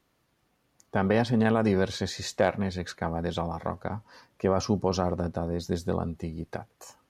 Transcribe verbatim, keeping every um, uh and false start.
També assenyala diverses cisternes excavades a la roca que va suposar datades des de l'antiguitat.